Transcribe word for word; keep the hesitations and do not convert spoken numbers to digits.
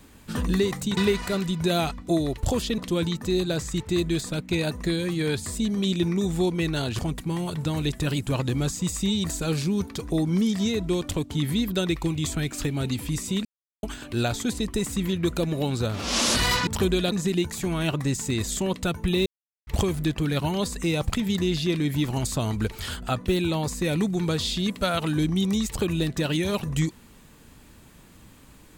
Les, les candidats aux prochaines actualités, la cité de Saké accueille six mille nouveaux ménages affrontements dans les territoires de Massissi. Ils s'ajoutent aux milliers d'autres qui vivent dans des conditions extrêmement difficiles. La société civile de Camerounza. Les titres de les élections en R D C sont appelés preuve de tolérance et à privilégier le vivre ensemble. Appel lancé à Lubumbashi par le ministre de l'Intérieur du